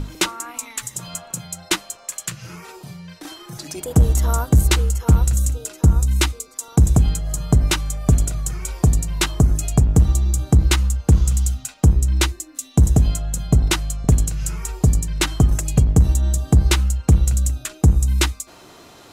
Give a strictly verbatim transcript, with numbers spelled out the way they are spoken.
Detox, detox, detox,